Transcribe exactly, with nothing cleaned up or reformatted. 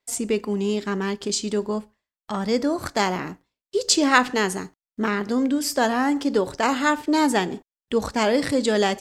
سی به گونه قمر کشید و گفت آره دخترم، هیچی حرف نزن. مردم دوست دارن که دختر حرف نزنه. دخترای خجالتی